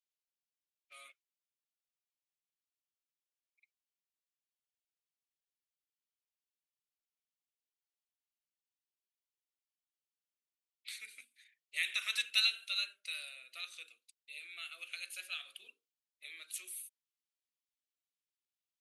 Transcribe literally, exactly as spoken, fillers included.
آه. يعني انت حاطط تلات تلات آه، تلات خطط، يا اما اول حاجه تسافر على طول، يا اما تشوف.